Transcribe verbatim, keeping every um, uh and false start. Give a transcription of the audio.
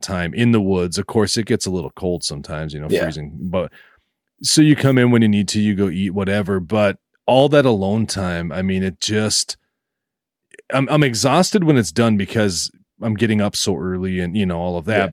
time in the woods. Of course, it gets a little cold sometimes, you know, yeah. freezing. But so you come in when you need to, you go eat whatever. But all that alone time, I mean, it just, I'm I'm exhausted when it's done because I'm getting up so early and, you know, all of that. Yeah.